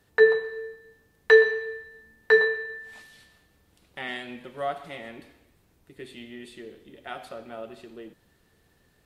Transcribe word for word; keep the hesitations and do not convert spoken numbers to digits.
And the right hand, because you use your, your outside mallet as your lead.